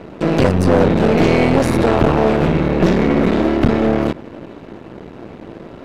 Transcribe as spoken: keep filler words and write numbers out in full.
Get to be a star.